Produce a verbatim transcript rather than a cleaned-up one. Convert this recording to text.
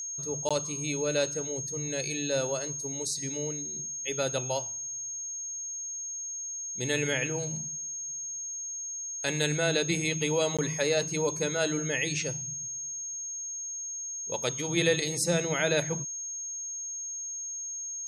تقاته ولا تموتن إلا وأنتم مسلمون. عباد الله، من المعلوم أن المال به قوام الحياة وكمال المعيشة، وقد جبل الإنسان على حب